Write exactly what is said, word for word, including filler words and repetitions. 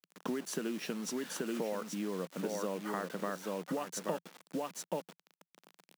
Grid Solutions, Grid Solutions for Europe, and this is all part of our What's Up, What's Up